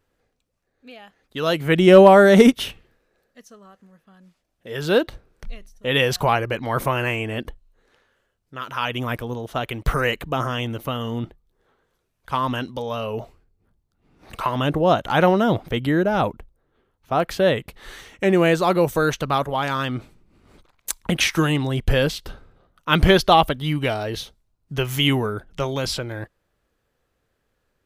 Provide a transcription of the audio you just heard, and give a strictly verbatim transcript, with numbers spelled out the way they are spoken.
Yeah. Do you like video R H? It's a lot more fun. Is it? It's it is fun. Quite a bit more fun, ain't it? Not hiding like a little fucking prick behind the phone. Comment below. Comment what? I don't know. Figure it out. Fuck's sake. Anyways, I'll go first about why I'm extremely pissed. I'm pissed off at you guys. The viewer. The listener.